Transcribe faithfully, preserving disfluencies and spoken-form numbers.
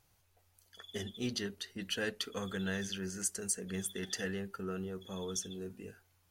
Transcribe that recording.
In Egypt, he tried to organize resistance against the Italian colonial powers in Libya.